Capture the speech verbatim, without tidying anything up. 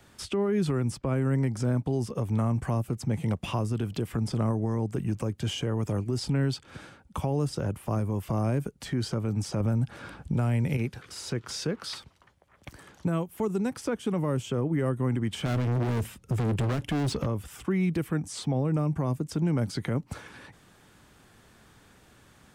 Stories or inspiring examples of nonprofits making a positive difference in our world that you'd like to share with our listeners, call us at five oh five, two seven seven, nine eight six six. Now, for the next section of our show, we are going to be chatting with the directors of three different smaller nonprofits in New Mexico.